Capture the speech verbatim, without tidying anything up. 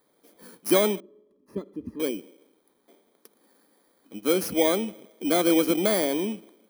John chapter three. And verse one, now there was a man